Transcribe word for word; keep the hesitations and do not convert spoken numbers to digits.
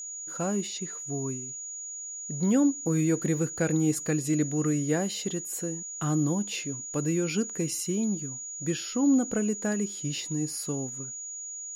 полыхающей хвоей. Днем у ее кривых корней скользили бурые ящерицы, а ночью, под ее жидкой сенью, бесшумно пролетали хищные совы.